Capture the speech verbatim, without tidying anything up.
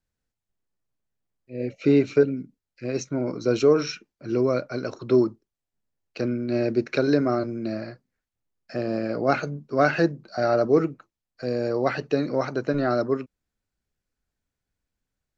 آه، في فيلم آه، اسمه ذا جورج، اللي هو الأخدود. كان آه، بيتكلم عن آه، واحد واحد على برج، آه، واحد تاني واحدة تانية على برج.